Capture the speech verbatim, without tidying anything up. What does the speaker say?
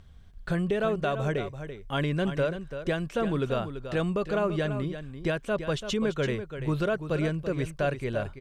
खंडेराव दाभाडे आणि नंतर त्यांचा मुलगा त्र्यंबकराव यांनी त्याचा पश्चिमेकडे गुजरातपर्यंत विस्तार केला.